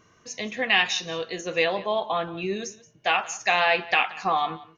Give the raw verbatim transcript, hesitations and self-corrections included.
International is available on news dot sky dot com.